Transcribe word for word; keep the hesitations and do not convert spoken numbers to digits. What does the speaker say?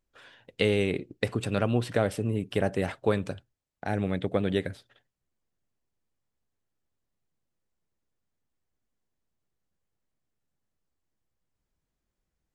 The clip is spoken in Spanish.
eh, escuchando la música a veces ni siquiera te das cuenta al momento cuando llegas.